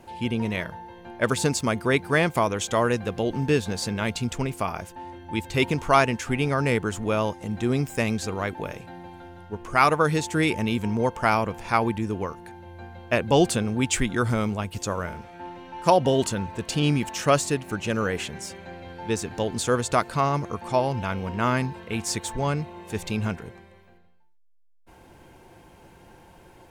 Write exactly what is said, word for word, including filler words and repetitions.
Heating and Air. Ever since my great-grandfather started the Bolton business in nineteen twenty-five, we've taken pride in treating our neighbors well and doing things the right way. We're proud of our history and even more proud of how we do the work. At Bolton, we treat your home like it's our own. Call Bolton, the team you've trusted for generations. Visit bolton service dot com or call nine one nine, eight six one, one five zero zero.